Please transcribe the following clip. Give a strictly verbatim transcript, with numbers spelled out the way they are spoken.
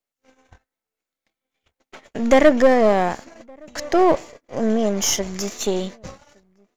Дорогая, кто уменьшит детей?